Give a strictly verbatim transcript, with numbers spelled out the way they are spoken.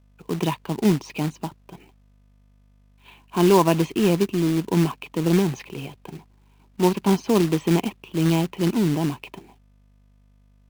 och drack av ondskans vatten. Han lovades evigt liv och makt över mänskligheten, mot att han sålde sina ättlingar till den onda makten.